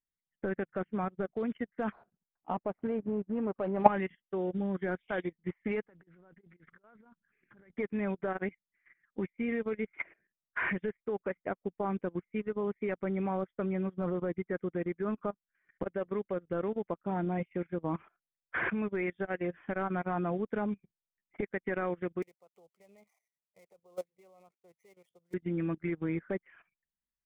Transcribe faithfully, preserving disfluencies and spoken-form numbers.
что этот кошмар закончится. А последние дни мы понимали, что мы уже остались без света, без воды, без газа. Ракетные удары усиливались, жестокость оккупантов усиливалась. И я понимала, что мне нужно выводить оттуда ребенка по добру, по здорову, пока она еще жива. Мы выезжали рано-рано утром. Все катера уже были потоплены. Это было сделано с той целью, чтобы люди не могли выехать.